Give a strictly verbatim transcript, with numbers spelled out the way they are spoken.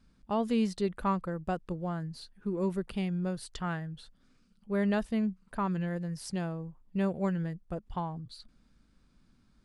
All these did conquer but the ones who overcame most times, wear nothing commoner than snow, no ornament but palms.